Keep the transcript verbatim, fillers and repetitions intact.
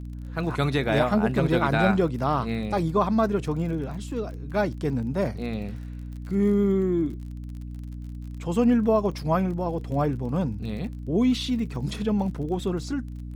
한국 경제가요? 네, 한국 안정적이다. 경제가 안정적이다. 예. 딱 이거 한마디로 정의를 할 수가 있겠는데 예. 그 조선일보하고 중앙일보하고 동아일보는 예. 오이시디 경제전망 보고서를 쓸